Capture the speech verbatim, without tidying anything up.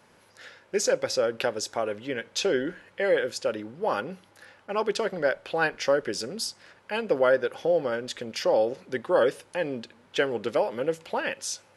This episode covers part of Unit two, Area of Study one, and I'll be talking about plant tropisms and the way that hormones control the growth and general development of plants.